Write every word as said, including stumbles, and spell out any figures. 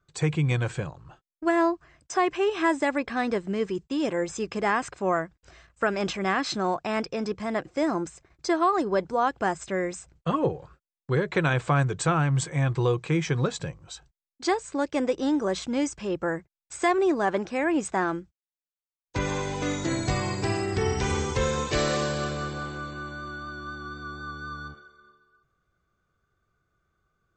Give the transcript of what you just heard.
Taking in a film. Well, Taipei has every kind of movie theaters you could ask for, from international and independent films to Hollywood blockbusters. Oh, where can I find the times and location listings? Just look in the English newspaper. seven eleven carries them.